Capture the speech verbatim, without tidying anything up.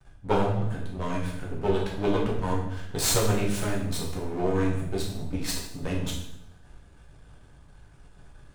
Bomb and knife and bullet were looked upon as so many fangs of the roaring abysmal beast they must